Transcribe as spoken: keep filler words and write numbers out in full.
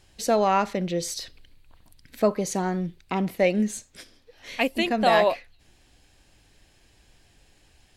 so off and just focus on, on things. I think, though, back.